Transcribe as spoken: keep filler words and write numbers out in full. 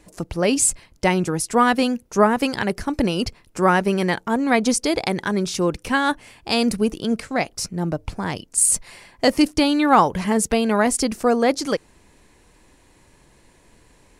For police, dangerous driving, driving unaccompanied, driving in an unregistered and uninsured car, and with incorrect number plates. A fifteen-year-old has been arrested for allegedly